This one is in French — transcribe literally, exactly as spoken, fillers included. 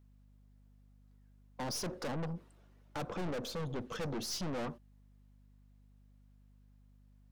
En septembre, après une absence de près de six mois,